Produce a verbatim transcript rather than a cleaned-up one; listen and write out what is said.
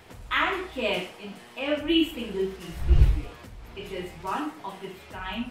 and care in every single piece we create. It is one of its kind